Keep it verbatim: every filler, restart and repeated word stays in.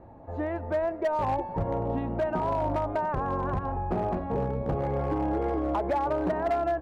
She's been gone, she's been on my mind. I got a letter